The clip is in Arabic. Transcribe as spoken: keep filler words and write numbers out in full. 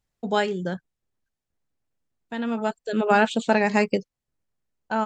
الموبايل ده. فانا ما بفت... ما بعرفش اتفرج على حاجه كده. اه.